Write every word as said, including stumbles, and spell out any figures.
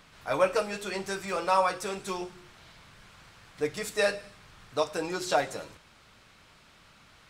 I welcome you to interview, and now I turn to the gifted Doctor Niels Schuyten.